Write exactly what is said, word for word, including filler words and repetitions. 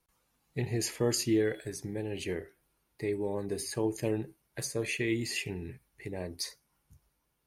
In his first year as manager, they won the Southern Association pennant.